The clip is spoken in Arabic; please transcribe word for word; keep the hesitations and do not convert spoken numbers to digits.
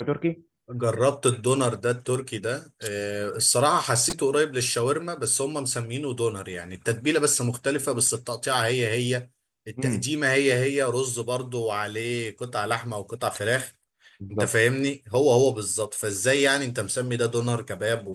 تركي. جربت الدونر ده التركي ده، آه، الصراحة حسيته قريب للشاورما، بس هم مسمينه دونر، يعني التتبيلة بس مختلفة، بس التقطيعة هي هي، امم التقديمة هي هي، رز برضو وعليه قطع لحمة وقطع فراخ. انت بالظبط. فاهمني، هو هو بالظبط. فازاي يعني انت مسمي ده دونر كباب